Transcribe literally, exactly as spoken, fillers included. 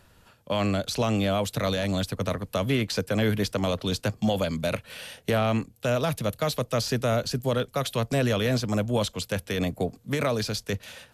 on slangia Australia englannista, joka tarkoittaa viikset, ja ne yhdistämällä tuli sitten Movember. Ja lähtivät kasvattaa sitä. Sitten vuoden kaksituhattaneljä oli ensimmäinen vuosi, kun se tehtiin niin kuin virallisesti.